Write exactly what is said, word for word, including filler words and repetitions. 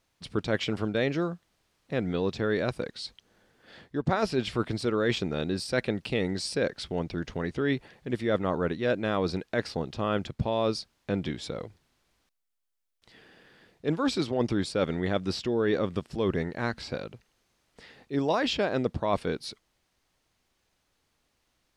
protection from danger, and military ethics. Your passage for consideration, then, is Second Kings six, one through twenty-three, and if you have not read it yet, now is an excellent time to pause and do so. In verses one through seven, we have the story of the floating axe head. Elisha and the prophets